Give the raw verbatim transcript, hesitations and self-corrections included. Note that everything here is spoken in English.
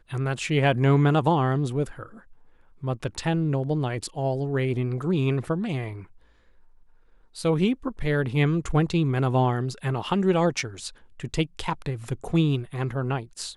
and that she had no men of arms with her, but the ten noble knights all arrayed in green for Maying. So he prepared him twenty men of arms and a hundred archers to take captive the queen and her knights.